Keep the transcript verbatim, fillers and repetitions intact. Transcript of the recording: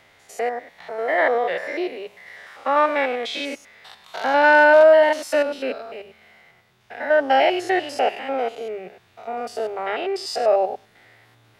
Oh man, she's. Oh, that's so cute. Her legs are just like kind of also mine, so